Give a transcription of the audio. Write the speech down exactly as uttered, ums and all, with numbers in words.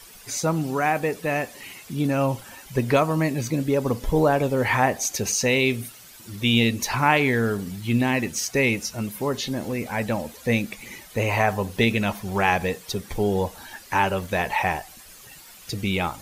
some rabbit that, you know, the government is going to be able to pull out of their hats to save the entire United States. Unfortunately, I don't think they have a big enough rabbit to pull out of that hat, to be honest.